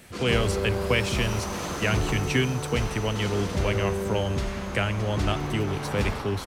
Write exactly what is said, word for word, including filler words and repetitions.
Players in questions, Yang Hyun-jun, twenty-one-year-old winger from Gangwon. That deal looks very close